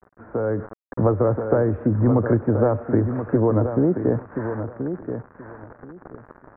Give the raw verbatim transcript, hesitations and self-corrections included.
с возрастающей демократизацией всего на свете,